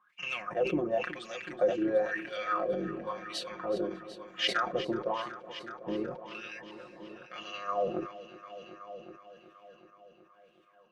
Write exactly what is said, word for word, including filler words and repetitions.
No, ja tu mám nejaké poznámky, takže by som šápal túto A.